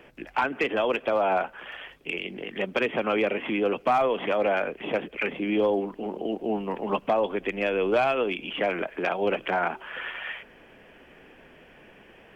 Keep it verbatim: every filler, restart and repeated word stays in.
antes la obra estaba, eh, la empresa no había recibido los pagos y ahora ya recibió un, un, un, unos pagos que tenía adeudado y, y ya la, la obra está